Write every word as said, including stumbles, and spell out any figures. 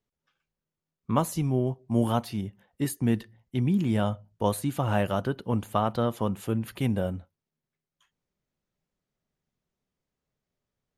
Massimo Moratti ist mit Emilia Bossi verheiratet und Vater von fünf Kindern.